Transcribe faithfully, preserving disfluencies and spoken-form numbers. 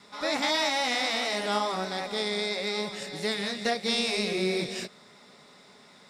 है रौनक जिंदगी।